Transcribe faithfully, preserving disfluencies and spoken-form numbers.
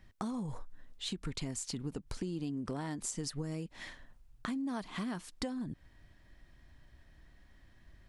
"Oh," she protested with a pleading glance his way, "I'm not half done."